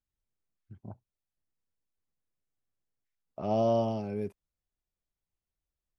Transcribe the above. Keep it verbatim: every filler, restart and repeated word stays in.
Aa, evet.